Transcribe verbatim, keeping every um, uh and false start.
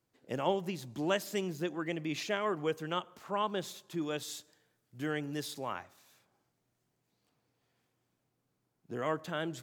And all of these blessings that we're going to be showered with are not promised to us during this life. There are times